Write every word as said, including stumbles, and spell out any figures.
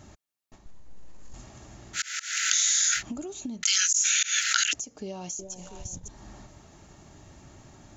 грустный дэнс артик и асти